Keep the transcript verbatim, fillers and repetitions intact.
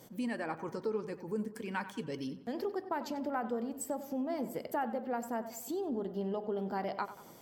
vine de la purtătorul de cuvânt Crina Chibedi. Întrucât pacientul a dorit să fumeze, s-a deplasat singur din locul în care a